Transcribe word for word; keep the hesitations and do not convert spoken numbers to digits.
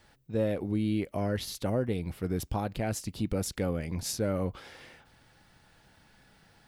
that we are starting for this podcast to keep us going. So